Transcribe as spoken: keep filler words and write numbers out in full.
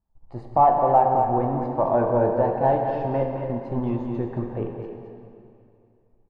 Despite the lack of wins for over a decade, Schmidt continues to compete.